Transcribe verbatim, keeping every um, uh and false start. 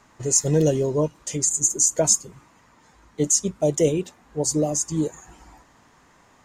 This vanilla yogurt tastes disgusting. Its eat-by date was last year.